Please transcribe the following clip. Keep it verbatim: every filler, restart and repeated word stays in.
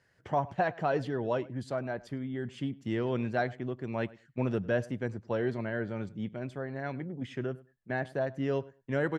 prop back Kaiser White, who signed that two-year cheap deal and is actually looking like one of the best defensive players on Arizona's defense right now. Maybe we should have matched that deal. You know, everybody